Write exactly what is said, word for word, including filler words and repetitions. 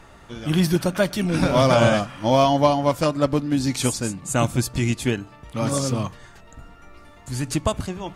Il risque de t'attaquer, mon gars. Voilà, voilà. On va, on va, on va faire de la bonne musique sur scène. C'est un feu spirituel. Ouais, voilà. C'est ça. Vous étiez pas prévu en